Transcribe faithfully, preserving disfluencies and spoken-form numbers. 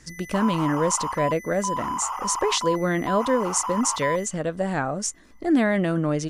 becoming an aristocratic residence, especially where an elderly spinster is head of the house and there are no noisy